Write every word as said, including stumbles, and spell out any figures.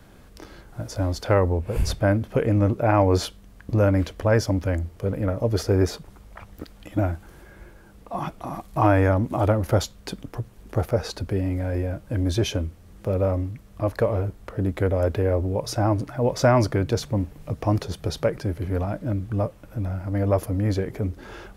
That sounds terrible, but spent put in the hours learning to play something. But you know, obviously this, you know, I I, I um I don't profess to profess to being a a musician, but um I've got a pretty good idea of what sounds what sounds good just from a punter's perspective, if you like, and lo you know, having a love for music. And